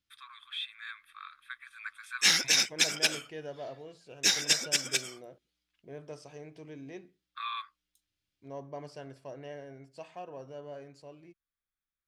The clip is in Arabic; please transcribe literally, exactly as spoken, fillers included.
يفطر ويخش ينام، ففكرة إنك تسافر إحنا كنا بنعمل كده بقى، بُص إحنا كنا مثلًا بن بنفضل صاحيين طول الليل، آه. نقعد بقى مثلًا نتف ن نتسحّر وبعدها بقى إيه نصلّي.